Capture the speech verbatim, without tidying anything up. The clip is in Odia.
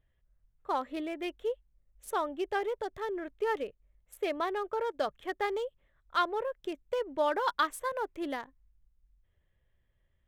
କହିଲେ ଦେଖି, ସଙ୍ଗୀତରେ ତଥା ନୃତ୍ୟରେ ସେମାନଙ୍କର ଦକ୍ଷତା ନେଇ ଆମର କେତେ ବଡ଼ ଆଶା ନଥିଲା!